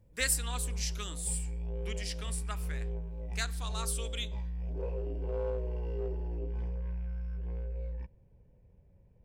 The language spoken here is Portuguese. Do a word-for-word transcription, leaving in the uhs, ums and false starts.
desse nosso descanso, do descanso da fé. Quero falar sobre